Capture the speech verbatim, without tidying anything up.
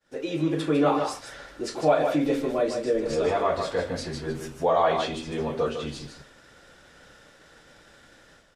Even between us, there's quite a few different ways of doing it. So we have our discrepancies with what I choose to do and what Dodge chooses.